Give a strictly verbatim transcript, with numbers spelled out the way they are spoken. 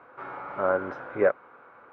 And yeah,